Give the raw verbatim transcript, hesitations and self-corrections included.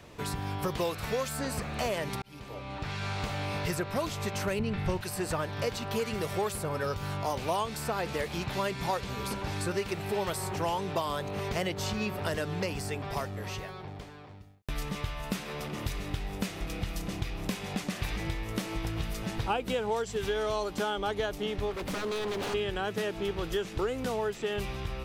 for both horses and people. His approach to training focuses on educating the horse owner alongside their equine partners so they can form a strong bond and achieve an amazing partnership. I get horses there all the time. I got people that come in to me, and I've had people just bring the horse in,